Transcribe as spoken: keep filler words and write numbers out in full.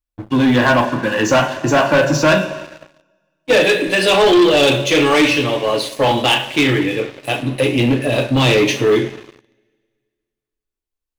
blew your head off a bit. Is that is that fair to say? Yeah, there's a whole uh, generation of us from that period at, in uh, my age group